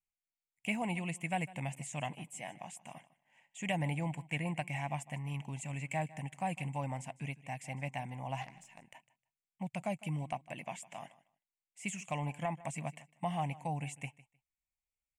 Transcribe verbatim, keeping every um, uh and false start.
Kehoni julisti välittömästi sodan itseään vastaan. Sydämeni jumputti rintakehää vasten niin kuin se olisi käyttänyt kaiken voimansa yrittääkseen vetää minua lähemmäs häntä. Mutta kaikki muu tappeli vastaan. Sisuskaluni kramppasivat, mahaani kouristi.